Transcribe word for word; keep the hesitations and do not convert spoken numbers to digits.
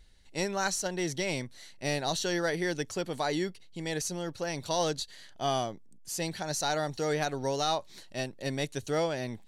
in last Sunday's game. And I'll show you right here the clip of Aiyuk. He made a similar play in college. Um, same kind of sidearm throw. He had to roll out and, and make the throw, and